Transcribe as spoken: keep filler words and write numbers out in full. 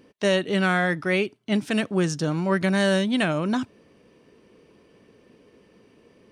that in our great infinite wisdom, we're going to, you know, not